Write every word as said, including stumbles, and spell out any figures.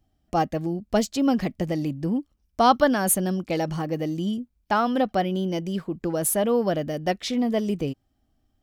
ಜಲಪಾತವು ಪಶ್ಚಿಮ ಘಟ್ಟದಲ್ಲಿದ್ದು, ಪಾಪನಾಸಂನ ಕೆಳಭಾಗದಲ್ಲಿ ತಾಮ್ರಪರ್ಣಿ ನದಿ ಹುಟ್ಟುವ ಸರೋವರದ ದಕ್ಷಿಣದಲ್ಲಿದೆ.